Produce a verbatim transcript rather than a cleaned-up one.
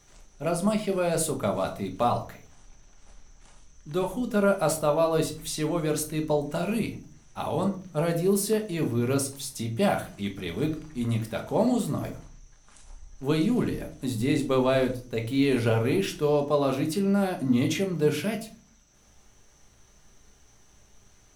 размахивая суковатой палкой. До хутора оставалось всего версты полторы, а он родился и вырос в степях и привык и не к такому зною. В июле здесь бывают такие жары, что положительно нечем дышать.